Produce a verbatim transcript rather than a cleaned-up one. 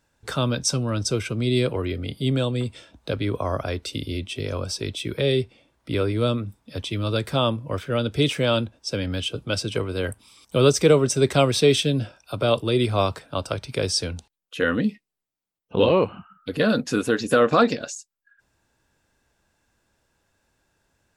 comment somewhere on social media, or you may email me, W R I T E J O S H U A B L U M at gmail dot com. Or if you're on the Patreon, send me a message over there. Well, let's get over to the conversation about Ladyhawke. I'll talk to you guys soon. Jeremy? Hello. Again, to the thirteenth Hour Podcast.